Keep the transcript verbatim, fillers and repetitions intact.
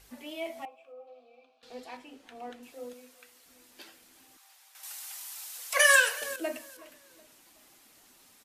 Beat it by trolling you. But it's actually hard to troll you. Look.